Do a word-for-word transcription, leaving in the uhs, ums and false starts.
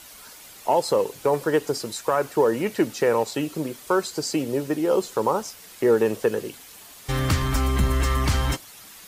Also, don't forget to subscribe to our YouTube channel so you can be first to see new videos from us here at Infinity.